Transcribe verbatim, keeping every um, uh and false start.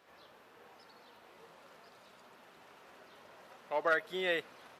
Olha o barquinho aí.